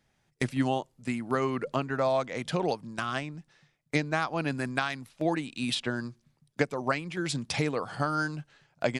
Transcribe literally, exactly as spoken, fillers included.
if you want the road underdog, a total of nine in that one. And then nine forty Eastern, got the Rangers and Taylor Hearn against